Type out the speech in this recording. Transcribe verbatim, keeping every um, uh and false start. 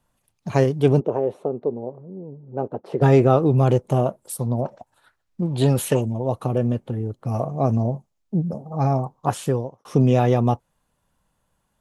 はい、自分と林さんとのうんなんか違いが生まれた、その人生の分かれ目というか、あの、あ、足を踏み誤っ